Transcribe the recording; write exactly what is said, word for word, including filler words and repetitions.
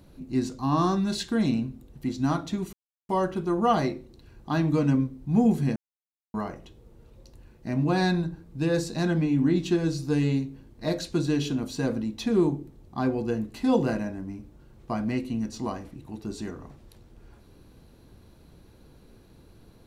is on the screen, if he's not too far to the right, I'm going to move him right. And when this enemy reaches the X position of seventy-two, I will then kill that enemy by making its life equal to zero.